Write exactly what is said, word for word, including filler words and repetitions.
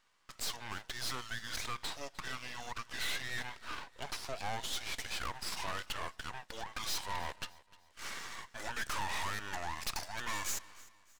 in dieser Legislaturperiode geschehen und voraussichtlich am Freitag im Bundesrat. Monika Heinold, Grüne